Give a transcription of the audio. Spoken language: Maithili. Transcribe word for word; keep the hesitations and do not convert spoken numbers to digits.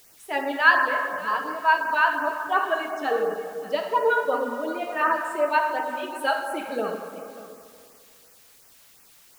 सेमिनार में भाग लेबाक बाद हम प्रफुल्लित छलहुँ जखन हम बहुमूल्य ग्राहक सेवा तकनीक सब सिखलहुँ।